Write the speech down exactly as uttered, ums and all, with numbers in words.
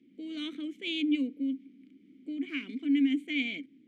กูรอเขาซีนอยู่กูกูถามคนในเมสเสจ